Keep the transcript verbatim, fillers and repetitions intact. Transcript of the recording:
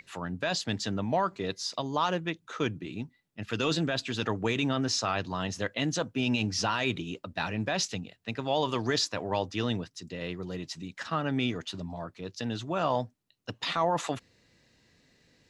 For investments in the markets, a lot of it could be. And for those investors that are waiting on the sidelines, there ends up being anxiety about investing in. Think of all of the risks that we're all dealing with today related to the economy or to the markets, and as well, the powerful